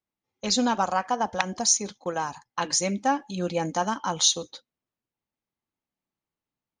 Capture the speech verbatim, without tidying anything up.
És una barraca de planta circular, exempta i orientada al sud.